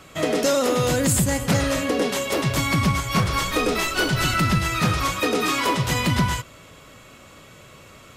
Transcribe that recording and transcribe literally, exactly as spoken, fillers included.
तोर सकल